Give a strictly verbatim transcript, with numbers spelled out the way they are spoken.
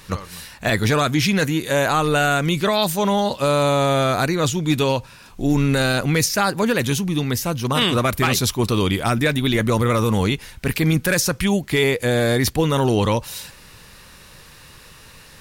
Eccoci, allora avvicinati eh, al microfono, eh, arriva subito un, un messaggio. Voglio leggere subito un messaggio, Marco, mm, da parte vai. dei nostri ascoltatori, al di là di quelli che abbiamo preparato noi, perché mi interessa più che eh, rispondano loro.